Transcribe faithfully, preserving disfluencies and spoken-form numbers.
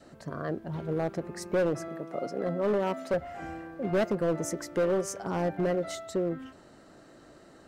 time. I have a lot of experience in composing, and only after getting all this experience I've managed to